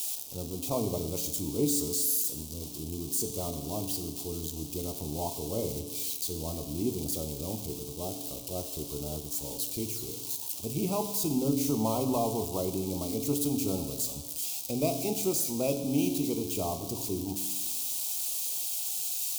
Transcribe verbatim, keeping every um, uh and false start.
And I've been telling you about an extra two racists, and when he would sit down at lunch, the reporters would get up and walk away, so he wound up leaving and starting his own paper, the Black, uh, Black paper, Niagara Falls Patriot. But he helped to nurture my love of writing and my interest in journalism, and that interest led me to get a job at the Cleveland